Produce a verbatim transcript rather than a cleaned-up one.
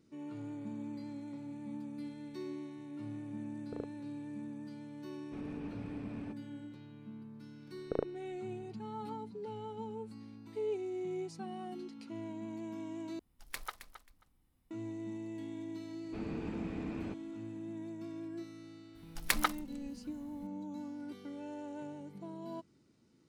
It is your breath